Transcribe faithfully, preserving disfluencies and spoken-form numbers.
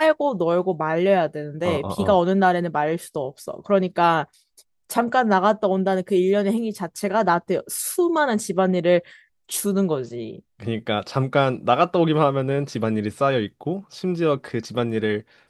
빨고 널고 말려야 어, 되는데 어, 비가 어. 오는 날에는 말릴 수도 없어. 그러니까 잠깐 나갔다 온다는 그 일련의 행위 자체가 나한테 수많은 집안일을 주는 거지. 그러니까 잠깐 나갔다 오기만 하면은 집안일이 쌓여 있고 심지어 그 집안일을